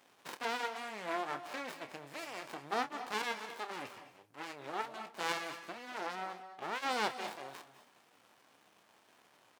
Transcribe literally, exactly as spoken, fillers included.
Following your appears to convenient for monetary information. Bring your employees to your own offices